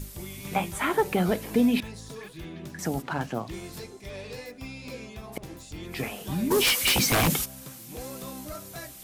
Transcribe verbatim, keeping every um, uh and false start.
Let's have a go at finishing the jigsaw puzzle. Strange, she said.